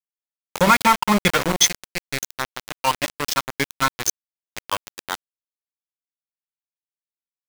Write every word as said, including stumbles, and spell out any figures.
کمک هم کن که به اون چیزی که قانع باشم بتونم